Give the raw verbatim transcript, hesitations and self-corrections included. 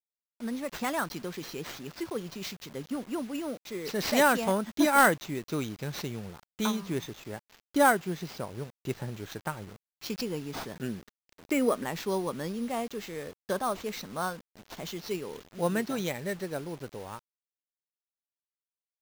那你说前两句都是学习，最后一句是指的用，用不用是？是实际上从第二句就已经是用了，第一句是学，哦、第二句是小用，第三句是大用，是这个意思。嗯，对于我们来说，我们应该就是得到些什么才是最有？我们就沿着这个路子走啊。